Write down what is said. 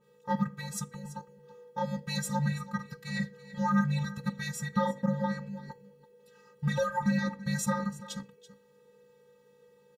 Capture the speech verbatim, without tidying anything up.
அவர் பேச பேச அவன் பேசாம இருக்கிறதுக்கே ஒரு நீளத்துக்கு பேசிட்டா அப்புறம் வாய மூடும். மிலனுடைய பேச ஆரம்பிச்சான்.